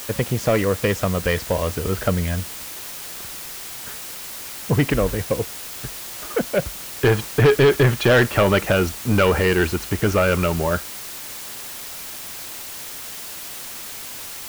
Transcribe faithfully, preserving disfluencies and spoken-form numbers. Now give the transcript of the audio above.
I think he saw your face on the baseball as it was coming in. We can only hope. if, if if Jared Kelnick has no haters, it's because I have no more.